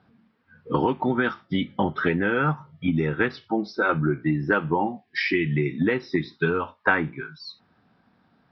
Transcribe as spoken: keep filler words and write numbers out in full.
Reconverti entraîneur, il est responsable des avants chez les Leicester Tigers.